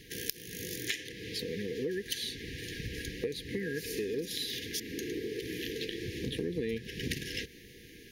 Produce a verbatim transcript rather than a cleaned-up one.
So I know it works. Best part is it's really